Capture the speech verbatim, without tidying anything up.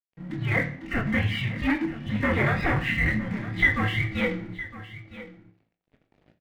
节准备时间九个小时，制作时间制作时间。